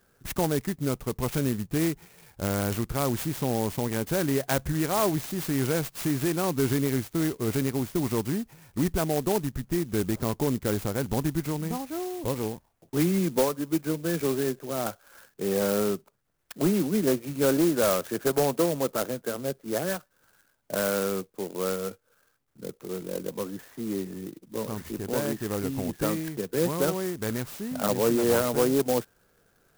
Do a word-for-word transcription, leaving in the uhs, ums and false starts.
Je suis convaincu que notre prochain invité euh, ajoutera aussi son, son grain de sel et appuiera aussi ses gestes, ses élans de générosité, euh, générosité aujourd'hui. Louis Plamondon, député de Bécancour-Nicolet-Sorel. Bon début de journée. Bonjour. Bonjour. Oui, bon début de journée, José et toi. Et euh, oui, oui, le guignolé, là, j'ai fait mon don, moi, par Internet hier, euh, pour euh, notre, la, la Mauricie et bon, c'est Québec, Mauricie, le Comté. Québec, oui, oui, ben merci. Envoyez, envoyez mon